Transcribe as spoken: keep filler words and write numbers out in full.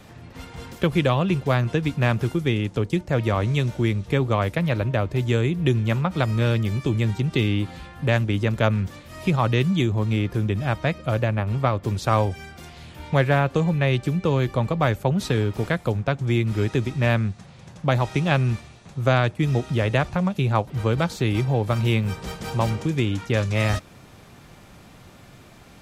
Trong khi đó, liên quan tới Việt Nam, thưa quý vị, tổ chức theo dõi nhân quyền kêu gọi các nhà lãnh đạo thế giới đừng nhắm mắt làm ngơ những tù nhân chính trị đang bị giam cầm khi họ đến dự hội nghị thượng đỉnh a pếch ở Đà Nẵng vào tuần sau. Ngoài ra, tối hôm nay chúng tôi còn có bài phóng sự của các cộng tác viên gửi từ Việt Nam, bài học tiếng Anh và chuyên mục giải đáp thắc mắc y học với bác sĩ Hồ Văn Hiền. Mong quý vị chờ nghe.